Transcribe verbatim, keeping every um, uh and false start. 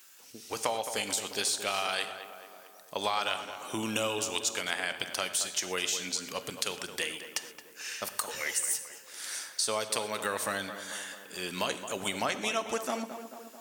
with all things with this guy, a lot of who knows what's going to happen type situations up until the date, of course. So I told my girlfriend, it might, we might meet up with them,